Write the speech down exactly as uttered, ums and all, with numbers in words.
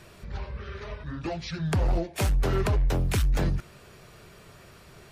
Don't you know?